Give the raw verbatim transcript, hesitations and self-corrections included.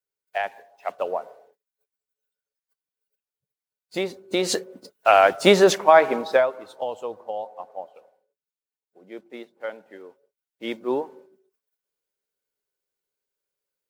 Acts chapter one. Jesus, uh, Jesus Christ himself is also called apostle. Would you please turn to Hebrew